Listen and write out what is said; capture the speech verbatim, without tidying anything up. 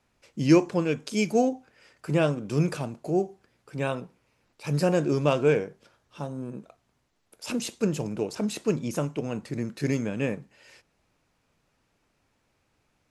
이어폰을 끼고 그냥 눈 감고 그냥 잔잔한 음악을 한 삼십 분 정도, 삼십 분 이상 동안 들으, 들으면은